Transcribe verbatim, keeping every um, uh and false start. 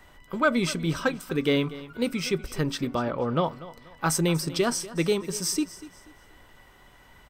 and whether you should be hyped for the game and if you should potentially buy it or not. As the name suggests, the game is a sequel.